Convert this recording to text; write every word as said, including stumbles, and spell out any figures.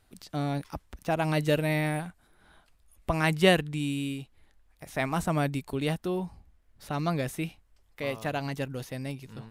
uh, cara ngajarnya pengajar di S M A sama di kuliah tuh sama nggak sih? Kayak oh. cara ngajar dosennya gitu. Hmm.